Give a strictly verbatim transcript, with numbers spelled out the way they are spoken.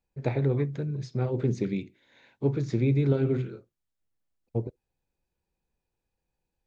حته حلوه جدا اسمها اوبن سي في. اوبن سي في دي لايبرري.